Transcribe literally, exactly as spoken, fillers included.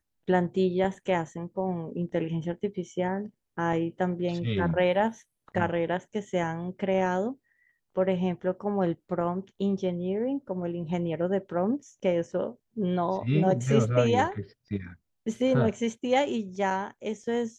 plantillas que hacen con inteligencia artificial, hay también Sí, carreras, carreras que se han creado, por ejemplo, como el prompt engineering, como el ingeniero de prompts, que eso no, no sí, yo no sabía existía. que existía. Sí, no Ja, existía y ya eso es